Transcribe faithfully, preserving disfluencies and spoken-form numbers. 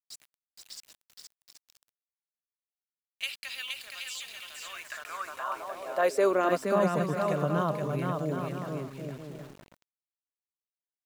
Ehkä he lukevat noita tai seuraavat kaupunkikello naapurin puolella.